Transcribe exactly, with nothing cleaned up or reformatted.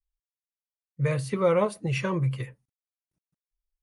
Bersiva rast nîşan bike.